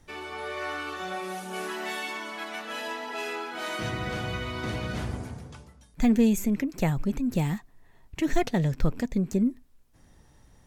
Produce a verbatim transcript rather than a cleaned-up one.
Thanh Vi xin kính chào quý thính giả. Trước hết là lược thuật các tin chính.